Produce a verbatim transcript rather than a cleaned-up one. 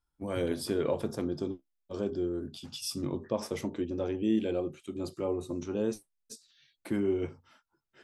Ouais, c'est, en fait, ça m'étonnerait de qu'il qu'il signe autre part, sachant qu'il vient d'arriver, il a l'air de plutôt bien se plaire à Los Angeles, que